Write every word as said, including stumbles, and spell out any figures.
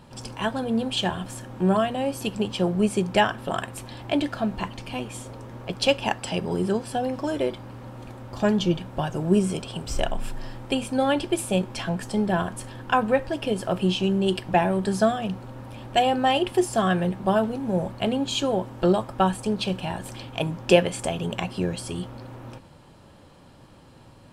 Aluminium shafts, Rhino signature Wizard dart flights, and a compact case. A checkout table is also included. Conjured by the Wizard himself, these ninety percent tungsten darts are replicas of his unique barrel design. They are made for Simon by Winmau and ensure blockbusting checkouts and devastating accuracy.